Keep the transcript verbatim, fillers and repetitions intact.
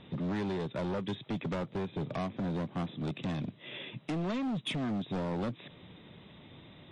It really is. I love to speak about this as often as I possibly can. In layman's terms, though, let's